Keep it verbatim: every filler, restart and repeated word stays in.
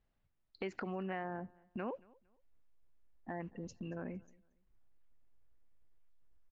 Es como una, ¿no? Ah, entonces no es.